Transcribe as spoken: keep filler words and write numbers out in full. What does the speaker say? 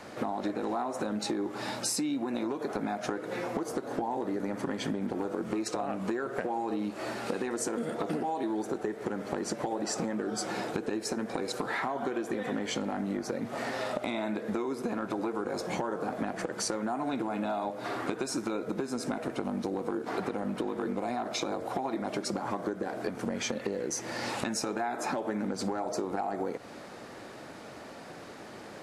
technology that allows them to see, when they look at the metric, what's the quality of the information being delivered based on their quality. They have a set of quality rules that they've put in place, the quality standards that they've set in place for how good is the information that I'm using. And those then are delivered as part of that metric. So not only do I know that this is the, the business metric that I'm deliver, that I'm delivering, but I actually have quality metrics about how good that information is. And so that's helping them as well to evaluate